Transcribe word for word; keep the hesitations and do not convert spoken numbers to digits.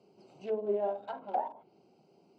Julia. Uh-huh.